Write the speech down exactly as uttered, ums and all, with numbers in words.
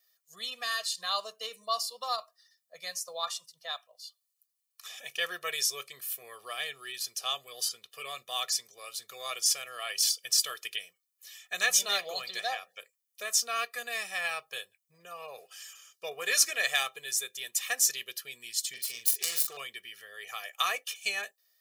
rematch now that they've muscled up against the Washington Capitals. I think everybody's looking for Ryan Reeves and Tom Wilson to put on boxing gloves and go out at center ice and start the game. And that's not going to happen. That's not going to happen. No. But what is going to happen is that the intensity between these two teams is going to be very high. I can't